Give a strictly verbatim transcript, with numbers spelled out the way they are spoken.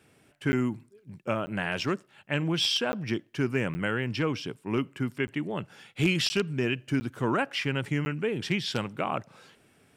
to uh, Nazareth and was subject to them, Mary and Joseph, Luke two fifty-one. He submitted to the correction of human beings. He's Son of God.